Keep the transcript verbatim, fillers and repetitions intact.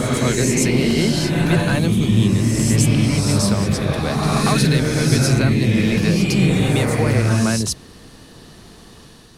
Folge singe ich mit einem von Ihnen dessen Lieblingssongs im Duett. Außerdem hören wir zusammen den Lieder, die mir vorher in meines